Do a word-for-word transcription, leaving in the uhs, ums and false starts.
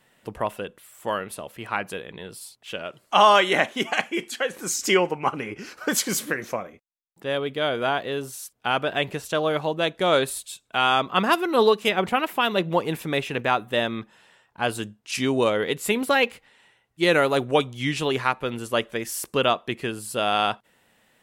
the Prophet for himself. He hides it in his shirt. Oh, yeah, yeah. He tries to steal the money, which is pretty funny. There we go. That is Abbott and Costello hold that ghost. Um, I'm having a look here. I'm trying to find like more information about them as a duo. It seems like, you know, like what usually happens is like they split up because uh,